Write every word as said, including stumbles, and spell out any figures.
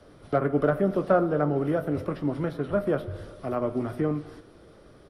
La recuperación total de la movilidad en los próximos meses, gracias a la vacunación